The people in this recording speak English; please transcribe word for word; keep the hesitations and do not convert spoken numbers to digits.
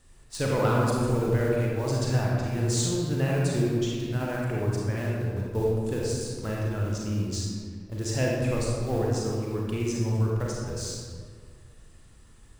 Several hours before the barricade was attacked, he had assumed an attitude which he did not afterwards abandon, with both fists planted on his knees, and his head thrust forward as though he were gazing over a precipice.